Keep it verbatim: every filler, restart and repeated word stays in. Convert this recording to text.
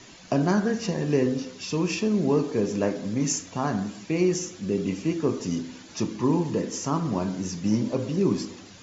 Another challenge social workers like Miz Tan face the difficulty to prove that someone is being abused.